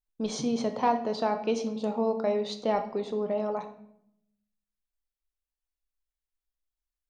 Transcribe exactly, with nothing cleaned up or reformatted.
mis siis, et häältesaak esimese hooga just teab, kui suur ei ole.